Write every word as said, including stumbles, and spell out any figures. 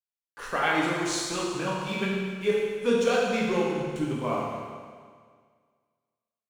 Cries over spilt milk even if the jug be broken to the bottom.